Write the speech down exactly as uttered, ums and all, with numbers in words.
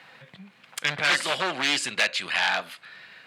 Because the whole reason that you have